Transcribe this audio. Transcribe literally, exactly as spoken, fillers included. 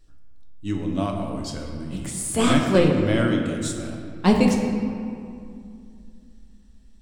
You will not always have me. Exactly. And I think Mary gets that. I think so.